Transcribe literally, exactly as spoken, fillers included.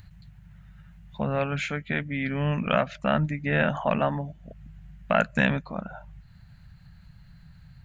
خدا رو شکر بیرون رفتم دیگه حالمو بد نمیکنه.